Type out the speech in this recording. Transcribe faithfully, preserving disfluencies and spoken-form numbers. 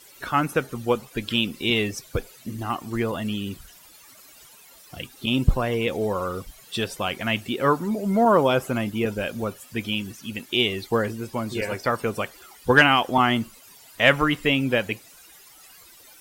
concept of what the game is, but not real any like gameplay or just like an idea, or more or less an idea that what the game is even is. Whereas this one's just yeah. like Starfield's like, we're gonna outline everything that the